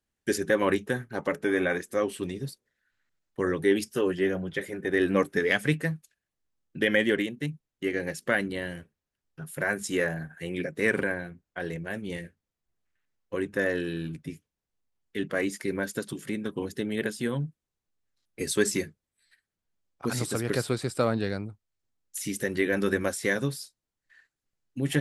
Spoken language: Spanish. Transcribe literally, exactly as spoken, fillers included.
de ese tema ahorita, aparte de la de Estados Unidos. Por lo que he visto, llega mucha gente del norte de África, de Medio Oriente, llegan a España, a Francia, a Inglaterra, Alemania. Ahorita el, di- el país que más está sufriendo con esta inmigración es Suecia. Ah, Pues si no estas sabía que a personas Suecia estaban llegando. sí están llegando demasiados, mucha